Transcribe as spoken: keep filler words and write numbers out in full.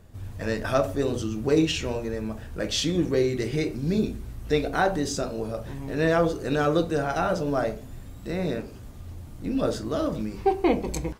And then her feelings was way stronger than mine. Like, she was ready to hit me, thinking I did something with her. Mm-hmm. And then I was, and I looked at her eyes, I'm like, damn, you must love me.